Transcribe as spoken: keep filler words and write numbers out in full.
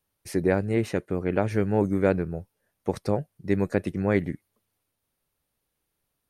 Ce dernier échapperait largement au gouvernement, pourtant démocratiquement élu.